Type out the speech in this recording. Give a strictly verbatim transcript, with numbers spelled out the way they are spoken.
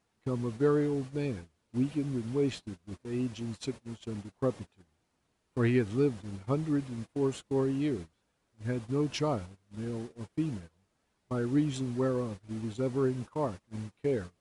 become a very old man, weakened and wasted with age and sickness and decrepitude. For he had lived an hundred and fourscore years, and had no child, male or female, by reason whereof he was ever in cart and care